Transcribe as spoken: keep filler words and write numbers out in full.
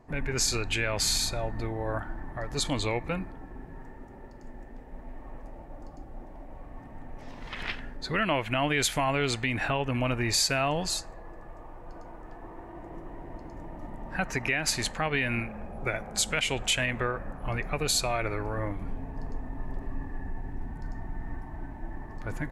Maybe this is a jail cell door. Alright, this one's open. So we don't know if Nalia's father is being held in one of these cells. I have to guess he's probably in that special chamber on the other side of the room. I think